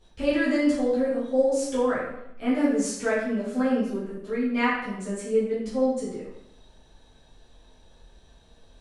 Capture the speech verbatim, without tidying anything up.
Peter then told her the whole story, and of his striking the flames with the three napkins as he had been told to do.